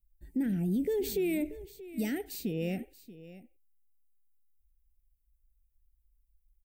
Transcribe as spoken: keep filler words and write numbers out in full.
哪一个是牙齿？